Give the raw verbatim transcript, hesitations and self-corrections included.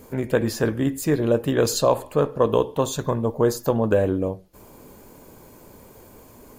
vendita di servizi relativi al software prodotto secondo questo modello.